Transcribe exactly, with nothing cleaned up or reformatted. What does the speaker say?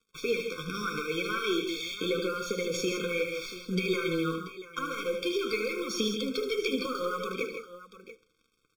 fiestas, ¿no? A Navidad y, y lo que va a ser el cierre del año. A ver, ¿qué es lo que vemos? Y puntualmente en Córdoba, porque